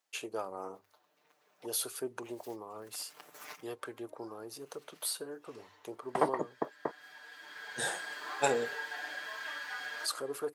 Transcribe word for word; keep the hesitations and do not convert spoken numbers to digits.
chegar lá, ia sofrer bullying com nós, ia perder com nós, ia tá tudo certo, mano. Não tem problema não. É. Os caras ficam